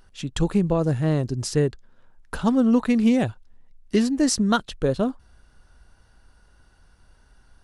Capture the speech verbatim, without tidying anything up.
She took him by the hand and said, "Come and look in here. Isn't this much better?"